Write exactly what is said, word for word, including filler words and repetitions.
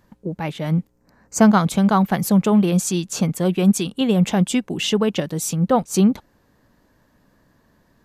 五百人。香港全港反送中联席谴责远景一连串拘捕示威者的行动形同